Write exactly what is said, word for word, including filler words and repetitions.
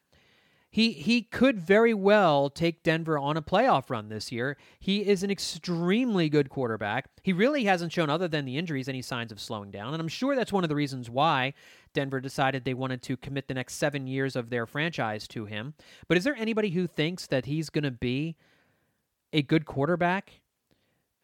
He he could very well take Denver on a playoff run this year. He is an extremely good quarterback. He really hasn't shown, other than the injuries, any signs of slowing down. And I'm sure that's one of the reasons why Denver decided they wanted to commit the next seven years of their franchise to him. But is there anybody who thinks that he's going to be a good quarterback